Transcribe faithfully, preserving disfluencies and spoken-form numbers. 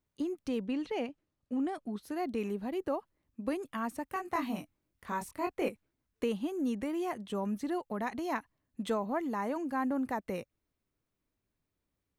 ᱤᱧ ᱴᱮᱵᱤᱞ ᱨᱮ ᱩᱱᱟᱹᱜ ᱩᱥᱟᱹᱨᱟ ᱰᱮᱞᱤᱵᱷᱟᱨᱤ ᱫᱚ ᱵᱟᱹᱧ ᱟᱸᱥ ᱟᱠᱟᱱ ᱛᱟᱦᱮᱸ, ᱠᱷᱟᱥᱠᱟᱨᱛᱮ ᱛᱮᱦᱮᱧ ᱧᱤᱫᱟᱹ ᱨᱮᱭᱟᱜ ᱡᱚᱢᱡᱤᱨᱟᱹᱣ ᱚᱲᱟᱜ ᱨᱮᱭᱟᱜ ᱡᱚᱦᱚᱲ ᱞᱟᱭᱚᱝ ᱜᱟᱱᱰᱳᱱ ᱠᱟᱛᱮ ᱾